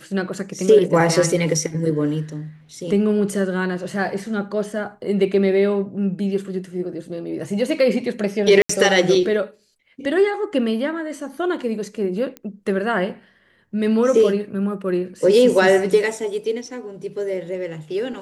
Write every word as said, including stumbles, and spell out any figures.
es una cosa que tengo Sí, desde guau, hace eso tiene que años. ser muy bonito. Sí. Tengo muchas ganas, o sea, es una cosa de que me veo vídeos por YouTube y digo, Dios mío, mi vida. Sí, yo sé que hay sitios preciosos Quiero en todo el estar mundo, allí. pero, pero hay algo que me llama de esa zona que digo, es que yo, de verdad, ¿eh? Me muero por ir, Sí. me muero por ir. Sí, Oye, sí, sí, igual sí. llegas allí, tienes algún tipo de revelación